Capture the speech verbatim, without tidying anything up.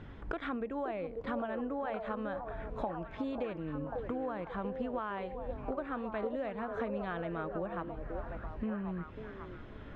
ก็ทำไปด้วยทำอันนั้นด้วยทำของพี่เด่นด้วยทำพี่วายกูก็ทำไปเรื่อยๆถ้าใครมีงานอะไรมากูก็ทำอืม